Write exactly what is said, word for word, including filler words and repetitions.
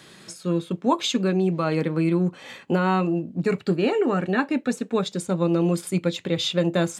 su, su puokščių gamyba ir įvairių, na, dirbtuvėlių, ar ne, kaip pasipuošti savo namus, ypač prieš šventes.